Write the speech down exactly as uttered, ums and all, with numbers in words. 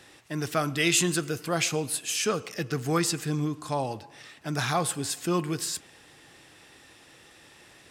And the foundations of the thresholds shook at the voice of him who called, and the house was filled with smoke.